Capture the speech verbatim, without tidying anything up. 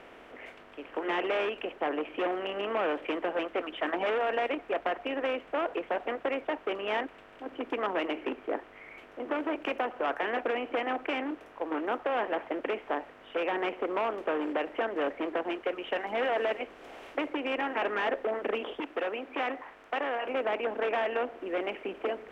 que fue una ley que establecía un mínimo de doscientos veinte millones de dólares, y a partir de eso esas empresas tenían muchísimos beneficios. Entonces, ¿qué pasó? Acá en la provincia de Neuquén, como no todas las empresas llegan a ese monto de inversión de doscientos veinte millones de dólares, decidieron armar un RIGI provincial para darle varios regalos y beneficios